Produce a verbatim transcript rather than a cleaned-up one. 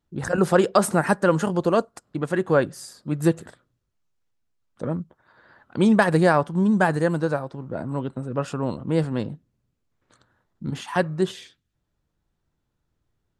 بيخلوا فريق اصلا حتى لو مش واخد بطولات يبقى فريق كويس ويتذكر. تمام. مين بعد كده على طول؟ مين بعد ريال مدريد على طول بقى من وجهة نظري؟ برشلونة مية في المية. مش حدش.